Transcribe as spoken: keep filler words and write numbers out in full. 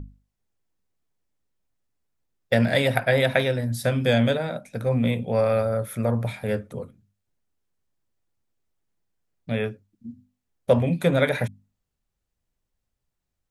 يعني أي ح- أي حاجة الإنسان بيعملها تلاقيهم إيه وفي الأربع حاجات دول. إيه. طب ممكن نراجع.